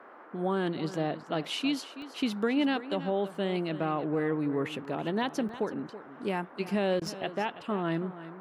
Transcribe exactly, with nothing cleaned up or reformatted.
One is that, like, she's she's bringing up the whole thing about where we worship God, and that's important. Yeah. Because at that time,